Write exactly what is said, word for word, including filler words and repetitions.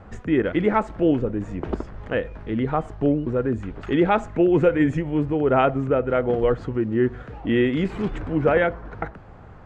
Besteira. Ele raspou os adesivos. É, ele raspou os adesivos. Ele raspou os adesivos dourados da Dragon Lore Souvenir. E isso, tipo, já ia